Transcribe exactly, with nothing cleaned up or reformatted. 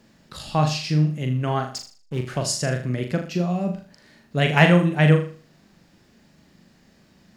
costume and not a prosthetic makeup job. Like I don't I don't